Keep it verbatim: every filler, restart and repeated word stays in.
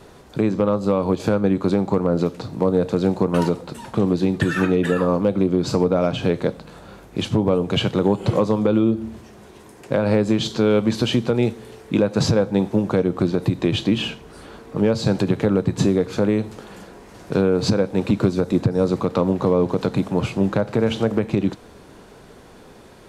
Részben azzal, hogy felmérjük az önkormányzatban, illetve az önkormányzat különböző intézményeiben a meglévő szabad álláshelyeket, és próbálunk esetleg ott azon belül elhelyezést biztosítani, illetve szeretnénk munkaerő közvetítést is, ami azt jelenti, hogy a kerületi cégek felé szeretnénk kiközvetíteni azokat a munkavállalókat, akik most munkát keresnek, bekérjük